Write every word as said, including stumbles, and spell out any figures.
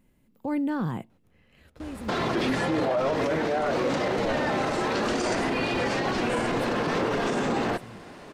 Or not. Please.